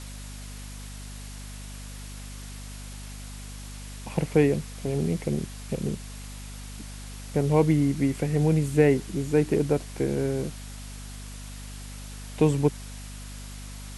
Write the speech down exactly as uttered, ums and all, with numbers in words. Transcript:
حرفيا فاهمني. كان يعني كان هو بي بيفهموني ازاي ازاي تقدر ت- تظبط